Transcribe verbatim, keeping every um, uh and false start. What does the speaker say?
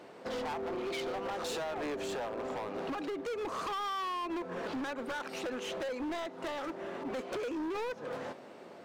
עכשיו אני שלמה. עכשיו אי אפשר, נכון. מודדים חום, מרווח של שתי מטר, בכנות.